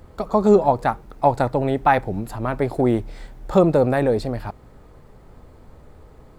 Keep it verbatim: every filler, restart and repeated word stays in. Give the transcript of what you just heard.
ก็ก็คือออกจากออกจากตรงนี้ไปผมสามารถไปคุยเพิ่มเติมได้เลยใช่ไหมครับ